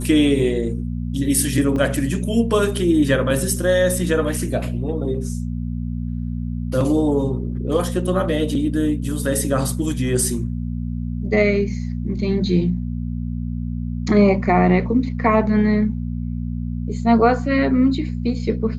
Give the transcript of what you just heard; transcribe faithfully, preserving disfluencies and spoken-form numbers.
Porque isso gira um gatilho de culpa, que gera mais estresse, gera mais cigarro, né? Mas. Então, eu acho que eu tô na média aí de, de uns dez cigarros por dia, assim. Dez, entendi. É, cara, é complicado, né? Esse negócio é muito difícil, porque